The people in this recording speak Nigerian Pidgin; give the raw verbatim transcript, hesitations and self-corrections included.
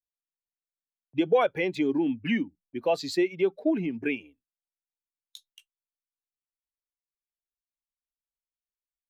The boy paint him room blue because he say it dey cool him brain.